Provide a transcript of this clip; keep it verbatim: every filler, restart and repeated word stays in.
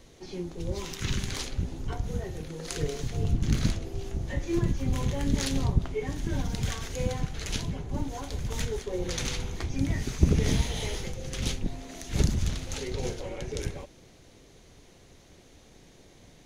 신부와 앞으로도 보여줘야지. 아침아침 뭐 간단노 대란스러운 관계야. 격한 뭐하고 공부 보이래. 진짜